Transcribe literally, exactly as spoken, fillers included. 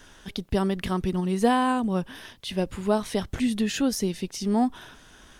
qui te permet de grimper dans les arbres, tu vas pouvoir faire plus de choses. C'est effectivement